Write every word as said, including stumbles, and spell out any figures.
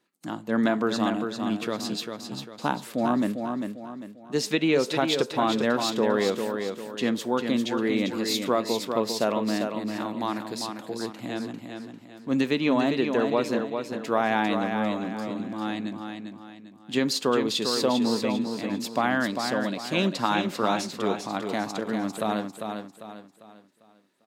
Uh, they're members they're on members a Mitros's uh, platform, and, and this video this touched video upon their upon story, their story of, of Jim's work Jim's injury, injury and his struggles post-settlement, and how Monica supported him. And, and when the video when the ended, video there, ended wasn't there wasn't a dry eye in the room, including mine. And, and Jim's story Jim's was just story so, was moving so moving and inspiring. So when it came time for us to do a podcast, everyone thought of